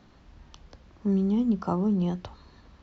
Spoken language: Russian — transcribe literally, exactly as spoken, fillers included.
у меня никого нету